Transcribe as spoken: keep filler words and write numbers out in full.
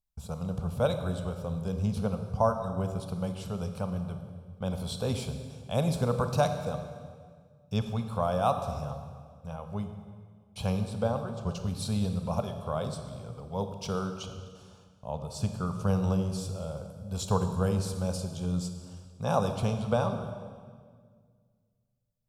If I'm in the prophetic agrees with them, then he's going to partner with us to make sure they come into manifestation. And he's going to protect them if we cry out to him. Now, if we change the boundaries, which we see in the body of Christ, we have the woke church, and all the seeker-friendly, uh, distorted grace messages. Now they've changed the boundary.